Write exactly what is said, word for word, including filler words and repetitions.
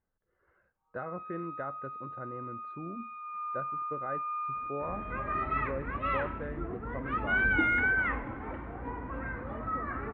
Daraufhin gab das Unternehmen zu, dass es bereits zuvor zu solchen Vorfällen gekommen war.